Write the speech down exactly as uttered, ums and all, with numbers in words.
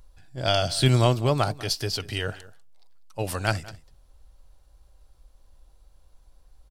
Uh, student loans will not just disappear overnight.